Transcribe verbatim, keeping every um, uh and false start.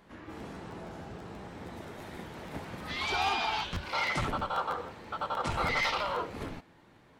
Jump!